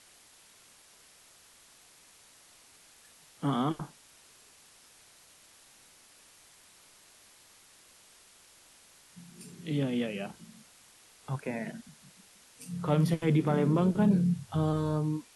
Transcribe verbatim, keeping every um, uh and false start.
Heeh. Iya iya iya. Oke. Kalau misalnya di Palembang kan em,